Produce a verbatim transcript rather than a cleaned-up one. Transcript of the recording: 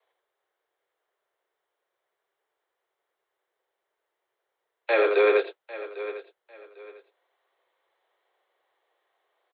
Evet, evet, evet, evet, evet, evet.